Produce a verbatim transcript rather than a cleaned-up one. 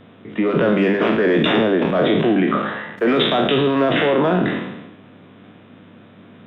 efectivo también esos derechos al espacio público. Entonces los pactos son una forma